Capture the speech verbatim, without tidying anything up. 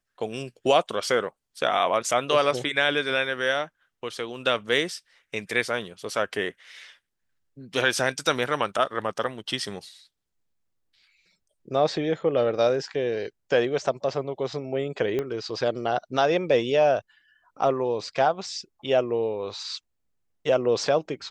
con un cuatro a cero. O sea, avanzando a las Ojo. finales de la N B A por segunda vez en tres años. O sea que pues, esa gente también remata- remataron muchísimo. No, sí, viejo, la verdad es que te digo, están pasando cosas muy increíbles. O sea, na- nadie veía a los Cavs y a los y a los Celtics.